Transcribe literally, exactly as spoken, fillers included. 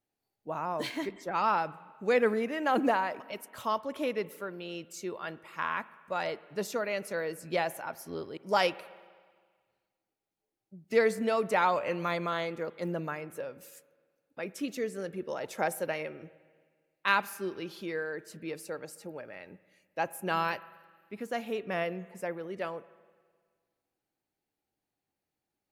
Wow, good job. Way to read in on that. It's complicated for me to unpack, but the short answer is yes, absolutely. Like, there's no doubt in my mind or in the minds of my teachers and the people I trust that I am absolutely here to be of service to women. That's not because I hate men, because I really don't.